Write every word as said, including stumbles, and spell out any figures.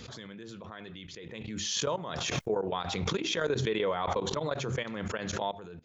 Newman, this is Behind the Deep State. Thank you so much for watching. Please share this video out, folks. Don't let your family and friends fall for the